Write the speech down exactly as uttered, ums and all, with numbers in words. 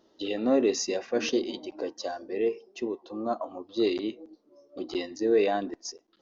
gihe Knowless yafashe igika cya mbere cy'ubutumwa umubyeyi mugenzi we yanditse